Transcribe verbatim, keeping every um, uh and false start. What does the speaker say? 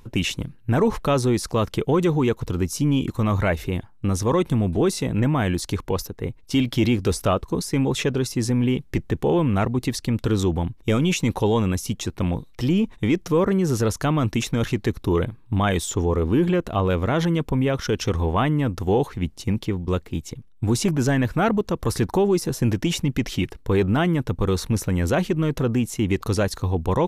статичні. На рух вказують складки одягу, як у традиційній іконографії. На зворотньому боці немає людських постатей, тільки ріг достатку, символ щедрості землі, під типовим нарбутівським тризубом. Іонічні колони на сітчатому тлі відтворені за зразками античної архітектури. Мають суворий вигляд, але враження пом'якшує чергування двох відтінків блакиті. В усіх дизайнах Нарбута прослідковується синтетичний підхід, поєднання та переосмислення західної традиції від козацького бароко